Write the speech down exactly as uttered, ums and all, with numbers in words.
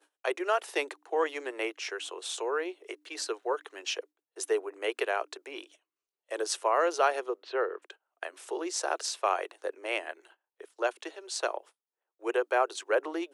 I do not think poor human nature so sorry a piece of workmanship as they would make it out to be, and as far as I have observed, I am fully satisfied that man, if left to himself, would about as readily